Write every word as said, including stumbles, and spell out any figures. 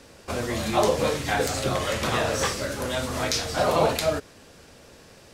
Whenever you cast a spell, right now, yes. Whenever I cast a spell.